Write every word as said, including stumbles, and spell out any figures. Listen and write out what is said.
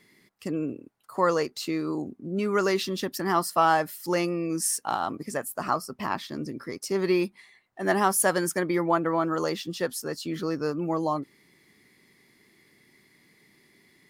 can correlate to new relationships in house five, flings, um, because that's the house of passions and creativity. And then house seven is going to be your one-to-one relationship. So that's usually the more long.